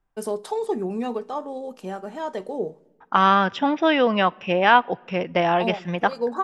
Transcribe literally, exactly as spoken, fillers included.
그래서 청소 용역을 따로 계약을 해야 되고, 아, 청소용역 계약? 오케이. 네, 어, 알겠습니다. 그리고